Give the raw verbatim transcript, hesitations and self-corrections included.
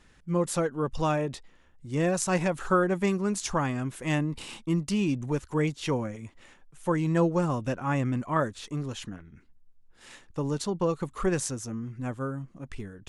Mozart replied, "Yes, I have heard of England's triumph, and indeed with great joy, for you know well that I am an arch Englishman." The little book of criticism never appeared.